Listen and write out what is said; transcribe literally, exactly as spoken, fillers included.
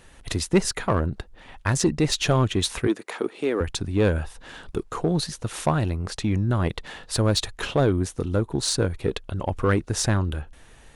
It is this current, as it discharges through the coherer to the earth, that causes the filings to unite so as to close the local circuit and operate the sounder.